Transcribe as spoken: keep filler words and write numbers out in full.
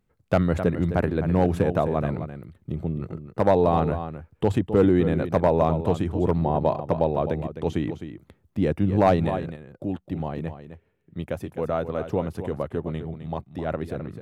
tämmöisten ympärille nousee tällainen niin kuin, tavallaan tosi pölyinen, tavallaan tosi hurmaava, tavallaan jotenkin tosi tietynlainen kulttimaine, mikä sitten voidaan ajatella, että Suomessakin on vaikka joku niin kuin Matti Järvisen